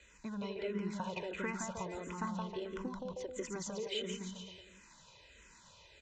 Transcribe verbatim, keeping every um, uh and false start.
and remained only for her to press upon and find the importance of this resolution.